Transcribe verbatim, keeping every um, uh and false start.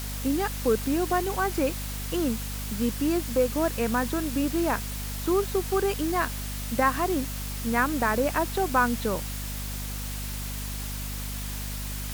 ᱤᱧᱟᱹᱜ ᱯᱟᱹᱛᱭᱟᱹᱣ ᱵᱟᱹᱱᱩᱜᱼᱟ ᱡᱮ ᱤᱧ ᱡᱤ ᱯᱤ ᱮᱥ ᱵᱮᱜᱚᱨ ᱮᱢᱟᱡᱚᱱ ᱵᱤᱨ ᱨᱮᱭᱟᱜ ᱥᱩᱨ ᱥᱩᱯᱩᱨ ᱨᱮ ᱤᱧᱟᱹᱜ ᱰᱟᱦᱟᱨᱤᱧ ᱧᱟᱢ ᱫᱟᱲᱮᱭᱟᱜᱼᱟ ᱪᱚ ᱵᱟᱝ ᱪᱚ ᱾